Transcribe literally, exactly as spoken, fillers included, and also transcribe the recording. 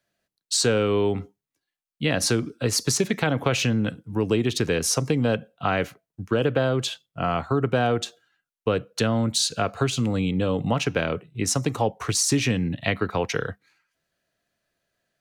So yeah, so a specific kind of question related to this, something that I've read about, uh, heard about, but don't uh, personally know much about, is something called precision agriculture.